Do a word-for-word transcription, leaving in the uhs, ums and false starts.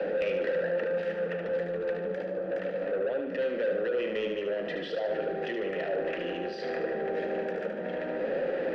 The one thing that really made me want to stop doing L Ps